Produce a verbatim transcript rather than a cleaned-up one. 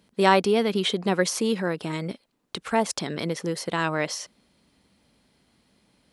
The idea that he should never see her again depressed him in his lucid hours.